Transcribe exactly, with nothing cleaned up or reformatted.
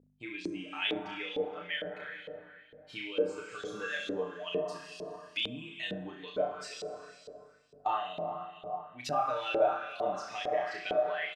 He was the ideal American. He was the person that everyone wanted to be and would look up to. Um, we talk a lot about on this podcast about like